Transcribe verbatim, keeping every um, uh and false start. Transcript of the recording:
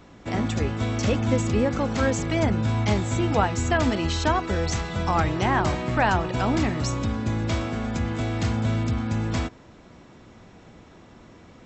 Entry. Take this vehicle for a spin and see why so many shoppers are now proud owners.